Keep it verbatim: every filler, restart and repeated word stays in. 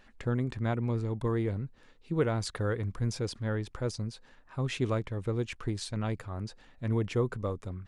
Turning to Mademoiselle Bourrienne, he would ask her in Princess Mary's presence how she liked our village priests and icons, and would joke about them.